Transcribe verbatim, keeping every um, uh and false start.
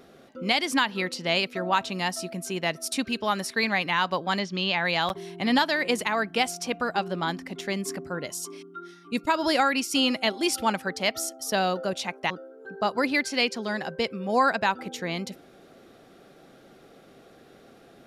Ned is not here today. If you're watching us, you can see that it's two people on the screen right now, but one is me, Ariel, and another is our guest tipper of the month, Katrin Skapertis. You've probably already seen at least one of her tips, so go check that. But we're here today to learn a bit more about Katrin.